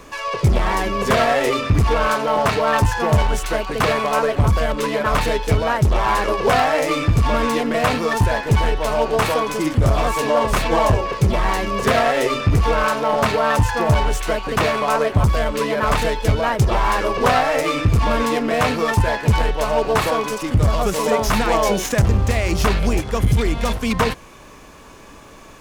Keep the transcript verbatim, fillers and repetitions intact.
Night and day, we grind long while I'm strong. Respect the game, I like my family and I'll take your life right away. Money and manhood, stacking paper, hobo soldiers, keep the hustle on slow. Night and day, we grind long while I'm strong. Respect the game, I like my family and I'll take your life right away. Money and manhood, stacking paper, hobo soldiers, keep the hustle on slow. For six nights and seven days, a week, a freak, a feeble